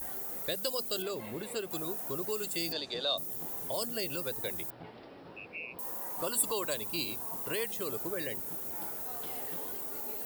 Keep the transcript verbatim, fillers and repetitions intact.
పెద్ద మొత్తంలో ముడి సరుకును కొనుగోలు చేయగలిగేలా ఆన్లైన్లో వెతకండి. కలుసుకోవడానికి ట్రేడ్ షోలకు వెళ్ళండి.